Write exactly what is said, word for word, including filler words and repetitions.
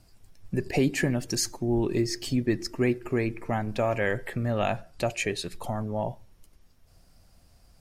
The patron of the school is Cupid's great-great-granddaughter Camilla, Duchess of Cornwall.